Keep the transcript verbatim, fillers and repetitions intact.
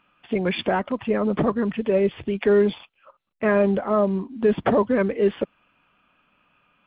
distinguished faculty on the program today, speakers, and um, this program is